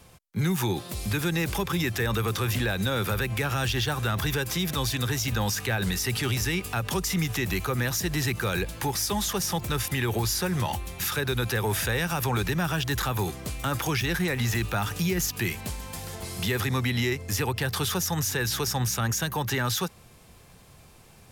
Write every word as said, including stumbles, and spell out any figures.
Nouveau, devenez propriétaire de votre villa neuve avec garage et jardin privatif dans une résidence calme et sécurisée à proximité des commerces et des écoles pour cent soixante-neuf mille euros seulement. Frais de notaire offerts avant le démarrage des travaux. Un projet réalisé par I S P. Bièvre Immobilier, zéro quatre soixante-seize soixante-cinq cinquante et un soixante.